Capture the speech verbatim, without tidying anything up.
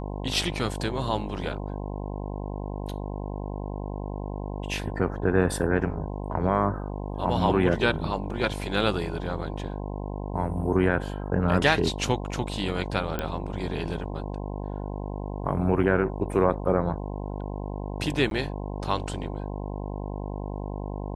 İçli köfte mi, hamburger mi? İçli köfte de severim ama Ama hamburger hamburger hamburger final adayıdır ya bence. hamburger Ya fena bir şey. gerçi çok çok iyi yemekler var ya, hamburgeri elerim ben de. Hamburger bu turu atlar ama. Pide mi, tantuni mi?